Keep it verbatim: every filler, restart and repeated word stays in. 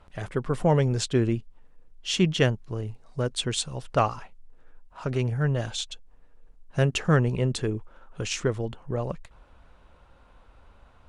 After performing this duty, she gently lets herself die, hugging her nest and turning into a shriveled relic.